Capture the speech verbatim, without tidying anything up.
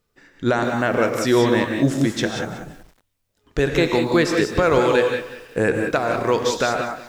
la narrazione ufficiale, perché con queste parole eh, Tarro sta